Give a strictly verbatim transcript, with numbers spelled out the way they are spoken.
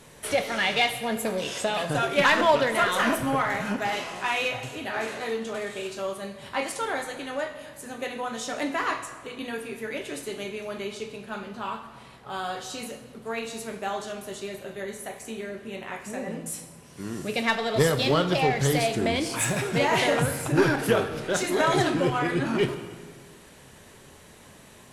It's different, I guess, once a week. So, so yeah, I'm older now. Sometimes more, but I, you know, I, I enjoy her facials, and I just told her, I was like, you know what, since I'm going to go on the show. In fact, you know, if, you, if you're interested, maybe one day she can come and talk. Uh, she's great. She's from Belgium, so she has a very sexy European accent. Mm. Mm. We can have a little skincare segment. Yes. She's Belgian born.